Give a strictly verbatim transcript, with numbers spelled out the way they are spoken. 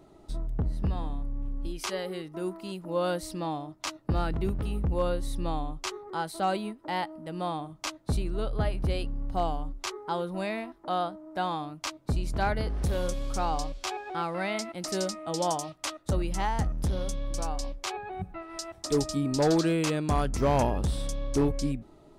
Small. He said his dookie was small. My dookie was small. I saw you at the mall. She looked like Jake Paul. I was wearing a thong. She started to crawl. I ran into a wall, so we had to brawl. Dookie molded in my drawers. Dookie